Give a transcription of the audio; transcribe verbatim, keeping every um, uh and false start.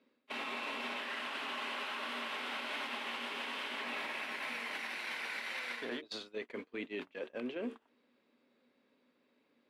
Okay, this is the completed jet engine.